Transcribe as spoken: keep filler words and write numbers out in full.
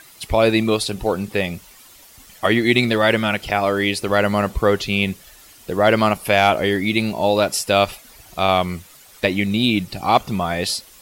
It's probably the most important thing. Are you eating the right amount of calories, the right amount of protein, the right amount of fat? Are you eating all that stuff um, that you need to optimize